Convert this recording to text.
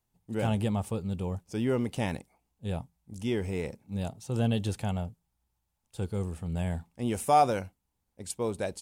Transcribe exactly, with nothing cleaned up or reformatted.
right. kind of get my foot in the door. So you're a mechanic. Yeah. Gearhead. Yeah. So then it just kind of took over from there. And your father exposed that